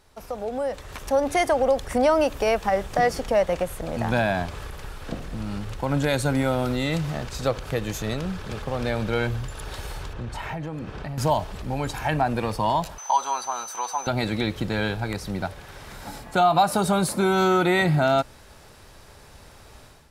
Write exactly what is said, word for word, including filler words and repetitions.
몸을 전체적으로 균형 있게 발달시켜야 되겠습니다. 네. 음, 권은주 해설위원이 지적해 주신 그런 내용들을 잘 좀 해서 몸을 잘 만들어서 더 좋은 선수로 성장해 주길 기대를 하겠습니다. 자, 마스터 선수들이 어...